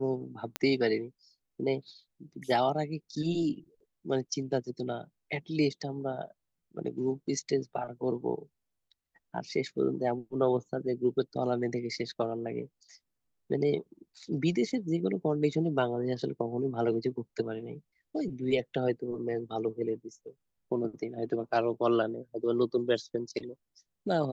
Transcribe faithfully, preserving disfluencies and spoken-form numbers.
ভাবতেই পারিনি। মানে যাওয়ার আগে কি মানে চিন্তা চেতনা, লিস্ট আমরা মানে গ্রুপ স্টেজ পার করব, আর শেষ পর্যন্ত এমন অবস্থা যে গ্রুপের তলানি থেকে শেষ করার লাগে। মানে বিদেশের যে কোনো কন্ডিশনে বাংলাদেশ আসলে কখনোই ভালো কিছু করতে পারে নাই। ওই দুই একটা হয়তো ম্যাচ ভালো খেলে দিচ্ছে কোনোদিন, হয়তো বা কারো কল্যাণে, হয়তো বা নতুন ব্যাটসম্যান ছিল, না